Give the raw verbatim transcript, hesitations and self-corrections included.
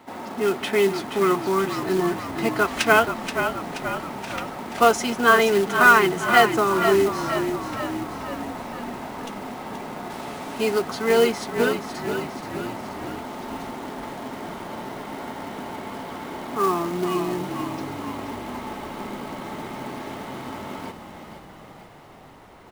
You don't transport a horse in a pickup truck. Plus, he's not even tied. His head's all loose. He looks really spooked. Oh, man.